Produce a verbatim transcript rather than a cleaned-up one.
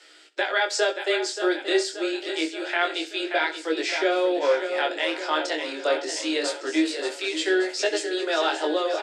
That wraps up that things wraps for this week. If you have any feedback for the show, or if you have any content that you'd like to see us produce in the future, send us an email at hello